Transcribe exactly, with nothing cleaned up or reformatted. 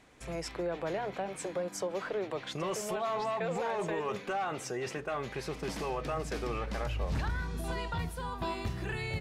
Из Куя-Балян танцы бойцовых рыбок. Что ну, слава богу, танцы. Если там присутствует слово танцы, это уже хорошо. Танцы бойцовых рыбок.